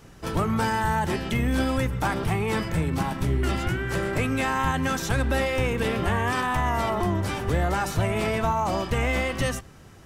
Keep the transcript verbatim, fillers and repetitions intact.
What am I to do if I can't pay my dues? Ain't got no sugar baby now. Well, I slave all day just